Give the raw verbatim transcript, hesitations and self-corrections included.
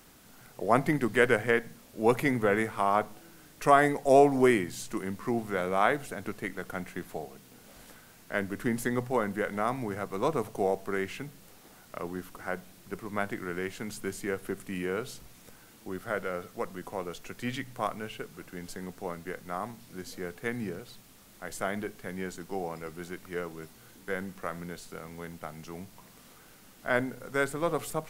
wanting to get ahead, working very hard, trying all ways to improve their lives and to take the country forward. And between Singapore and Vietnam, we have a lot of cooperation. Uh, we've had diplomatic relations this year, fifty years. We've had a, what we call a strategic partnership between Singapore and Vietnam this year, ten years. I signed it ten years ago on a visit here with then Prime Minister Nguyen Tan Dung. And there's a lot of sub